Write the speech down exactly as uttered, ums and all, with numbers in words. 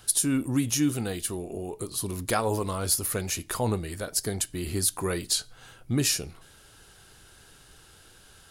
to rejuvenate or, or sort of galvanise the French economy. That's going to be his great mission.